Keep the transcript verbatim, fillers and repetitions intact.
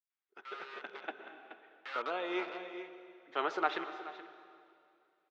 فبقى ايه، فمثلا عشان